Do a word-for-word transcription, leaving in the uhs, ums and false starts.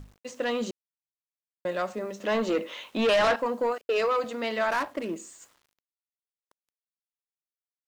estrangeiro. Melhor filme estrangeiro. E ela concorreu ao de melhor atriz.